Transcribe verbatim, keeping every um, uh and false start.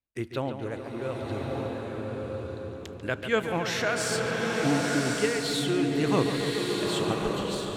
étant de la couleur de la pieuvre en chasse ou au guet se dérobe, elle se rapetisse.